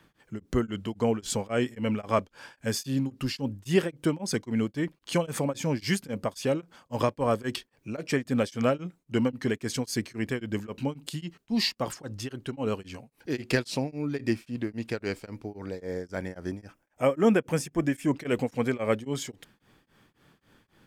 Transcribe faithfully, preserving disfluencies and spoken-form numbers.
le Peul, le Dogon, le Songhai et même l'arabe. Ainsi, nous touchons directement ces communautés qui ont l'information juste et impartiale en rapport avec l'actualité nationale, de même que les questions de sécurité et de développement qui touchent parfois directement leur région. Et quels sont les défis de Micadou F M pour les années à venir? Alors, l'un des principaux défis auxquels est confrontée la radio, surtout